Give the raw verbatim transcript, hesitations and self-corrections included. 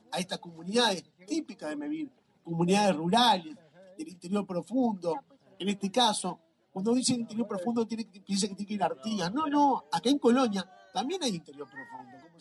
a estas comunidades típicas de Mevir, comunidades rurales, del interior profundo. En este caso, cuando dice interior profundo, tiene, piensa que tiene que ir a Artigas. No, no, acá en Colonia también hay interior profundo.